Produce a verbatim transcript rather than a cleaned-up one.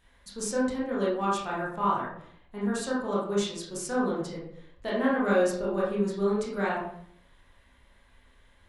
was so tenderly watched by her father, and her circle of wishes was so limited, that none arose but what he was willing to gratify.